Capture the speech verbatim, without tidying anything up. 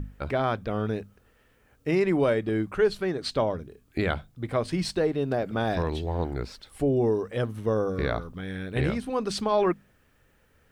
God darn it. Anyway, dude, Chris Phoenix started it. Yeah. Because he stayed in that match. For longest. Forever, yeah. man. And yeah. he's one of the smaller